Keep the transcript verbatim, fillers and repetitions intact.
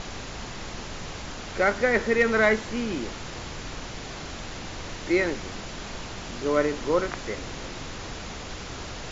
Какая хрен Россия? Пенза, говорит город Пенза.